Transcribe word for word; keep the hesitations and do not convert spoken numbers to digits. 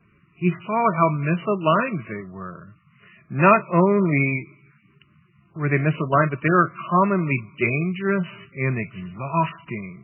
He saw how misaligned they were. Not only were they misaligned, but they were commonly dangerous and exhausting.